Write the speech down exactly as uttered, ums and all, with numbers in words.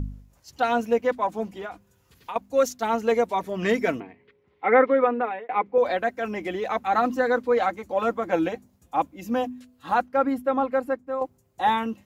Stance लेके perform किया। आपको स्टांस लेके परफॉर्म नहीं करना है। अगर कोई बंदा है आपको अटैक करने के लिए, आप आराम से अगर कोई आके कॉलर पकड़ ले, आप इसमें हाथ का भी इस्तेमाल कर सकते हो एंड